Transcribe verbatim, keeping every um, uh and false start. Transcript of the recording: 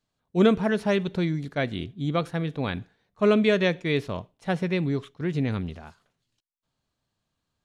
오는 팔월 사일부터 육일까지 이박 삼일 동안 컬럼비아 대학교에서 차세대 무역스쿨을 진행합니다.